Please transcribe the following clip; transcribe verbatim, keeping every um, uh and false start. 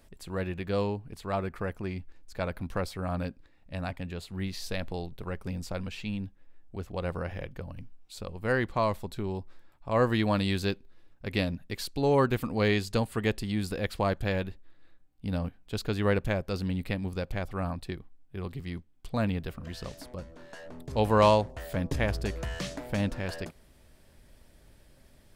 It's ready to go. It's routed correctly. It's got a compressor on it, and I can just resample directly inside Maschine with whatever I had going. So very powerful tool, however you want to use it. Again, explore different ways. Don't forget to use the X Y pad. You know, just because you write a path doesn't mean you can't move that path around too. It'll give you plenty of different results. But overall, fantastic, fantastic.